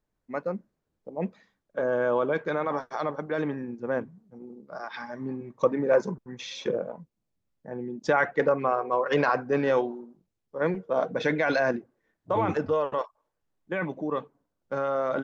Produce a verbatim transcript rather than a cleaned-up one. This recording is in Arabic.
عامة. تمام. آه ولكن انا بح انا بحب الاهلي من زمان، من, آه، من قديم الازل، مش يعني من ساعه كده ما ما وعينا على الدنيا و- فاهم، فبشجع الاهلي. طبعا مم. اداره، لعب كوره، آه